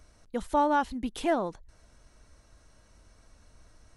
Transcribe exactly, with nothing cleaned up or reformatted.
You'll fall off and be killed.